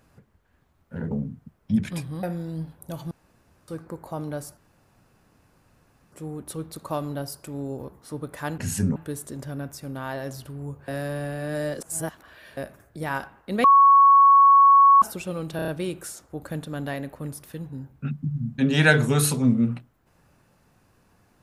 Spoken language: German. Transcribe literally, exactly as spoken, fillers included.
äh, gibt. Mhm. Ähm, Nochmal zurückbekommen, dass du zurückzukommen, dass du so bekannt Gesinnung. bist international. Also du äh, äh, ja, in welchem warst du schon unterwegs? Wo könnte man deine Kunst finden? In jeder größeren